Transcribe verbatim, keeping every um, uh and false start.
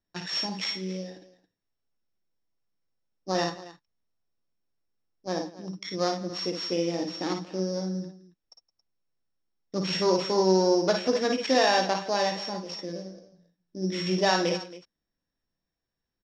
accentuer, heu voilà. Voilà, donc tu vois? Donc c'est c'est, heu, c'est un peu, hem donc il faut faut bah, faut que je m'habitue à parfois à l'accent parce que donc je vis là mais